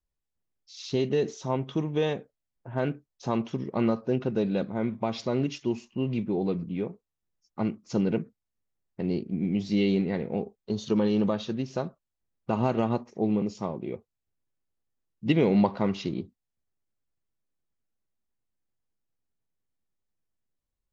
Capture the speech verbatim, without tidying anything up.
Şeyde Santur ve hem Santur anlattığın kadarıyla hem başlangıç dostluğu gibi olabiliyor an- sanırım. Hani müziğe yeni yani o enstrümana yeni başladıysan daha rahat olmanı sağlıyor. Değil mi o makam şeyi?